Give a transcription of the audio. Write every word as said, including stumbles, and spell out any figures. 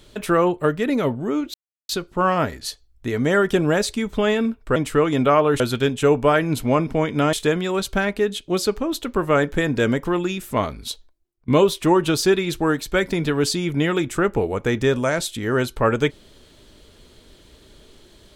Metro are getting a rude surprise. The American Rescue Plan, one trillion dollars President Joe Biden's one point nine stimulus package, was supposed to provide pandemic relief funds. Most Georgia cities were expecting to receive nearly triple what they did last year as part of the